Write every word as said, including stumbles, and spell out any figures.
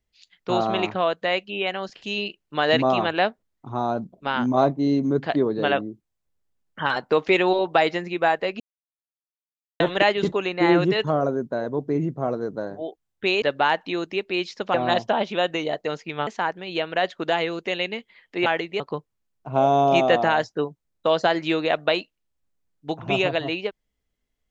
तो उसमें हाँ लिखा होता है कि है ना उसकी मदर की माँ। मतलब हाँ, माँ, माँ की ख- मृत्यु हो मतलब जाएगी। हाँ, तो फिर वो बाई चांस की बात है कि वो यमराज पेज ही उसको लेने आए पेज ही होते हैं, तो फाड़ देता है, वो पेज ही फाड़ देता है। वो पेज, बात ये होती है पेज तो यमराज हाँ तो आशीर्वाद दे जाते हैं उसकी माँ, साथ में यमराज खुद आए होते हैं लेने, तो ये फाड़ी दिया को कि हाँ तथास्तु, सौ साल जियोगे अब भाई, बुक भी क्या कर लेगी जब